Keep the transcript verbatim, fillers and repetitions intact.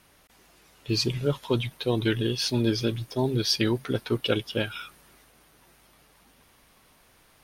Les éleveurs producteurs de lait sont des habitants de ces hauts plateaux calcaires.